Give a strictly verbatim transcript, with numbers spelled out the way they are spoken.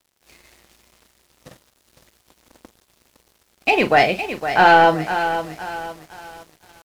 Anyway, anyway, um, um, um, um,